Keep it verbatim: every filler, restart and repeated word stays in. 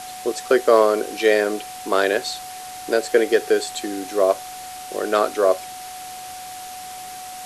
Let's click on jammed minus, and that's going to get this to drop or not drop